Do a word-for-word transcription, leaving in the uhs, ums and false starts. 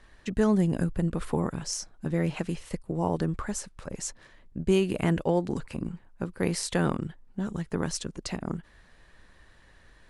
The building opened before us, a very heavy, thick-walled, impressive place, big and old-looking, of gray stone, not like the rest of the town.